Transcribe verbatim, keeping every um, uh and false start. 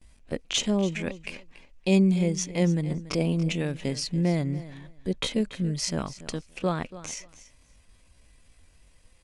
But Cheldric, in his imminent danger of his men, betook himself to flight.